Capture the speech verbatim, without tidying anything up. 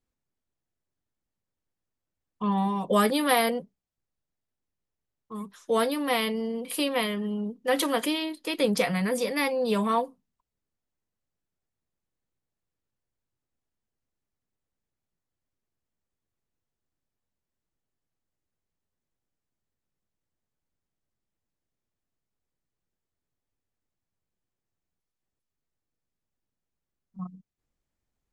Ờ, ủa nhưng mà ờ, ủa nhưng mà khi mà nói chung là cái cái tình trạng này nó diễn ra nhiều không?